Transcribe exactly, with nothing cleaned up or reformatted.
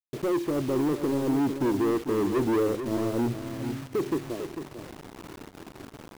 place I've been looking on YouTube here for a video on fisher carp.